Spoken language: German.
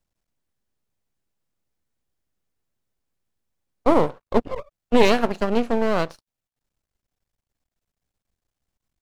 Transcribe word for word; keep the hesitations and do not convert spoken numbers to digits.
Oh, okay. Nee, habe ich noch nie von gehört.